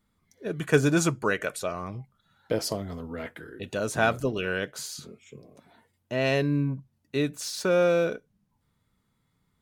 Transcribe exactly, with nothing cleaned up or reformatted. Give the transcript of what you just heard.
Because it is a breakup song. Best song on the record. It does have the lyrics. And it's uh